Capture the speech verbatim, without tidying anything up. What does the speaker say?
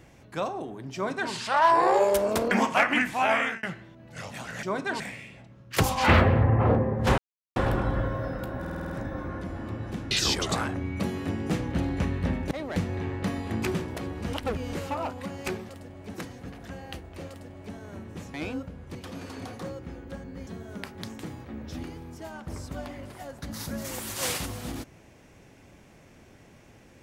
Go, enjoy their show. They won't let me play. They'll enjoy their It's showtime. Hey, Rick. What the fuck? Pain?